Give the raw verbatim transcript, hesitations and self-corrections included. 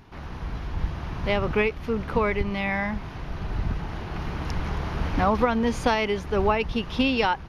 They have a great food court in there. Now over on this side is the Waikiki Yacht